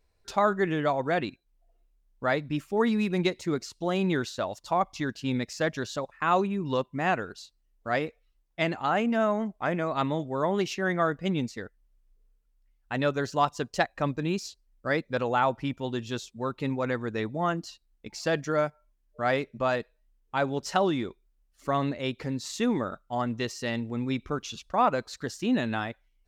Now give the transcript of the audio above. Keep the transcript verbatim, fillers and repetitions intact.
targeted already, right? Before you even get to explain yourself, talk to your team, et cetera. So how you look matters, right? And I know, I know, I'm a, we're only sharing our opinions here. I know there's lots of tech companies, right, that allow people to just work in whatever they want, et cetera, right? But I will tell you, from a consumer on this end, when we purchase products, Christina and I,